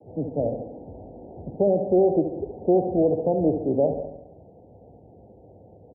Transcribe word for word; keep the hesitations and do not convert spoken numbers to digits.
Okay. The transport is source water from this river